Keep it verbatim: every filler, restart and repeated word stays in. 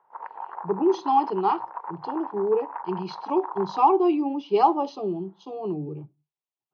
Begûn sneintenacht om tolve oere en giest troch oant saterdei jûns healwei sânen, sân oere.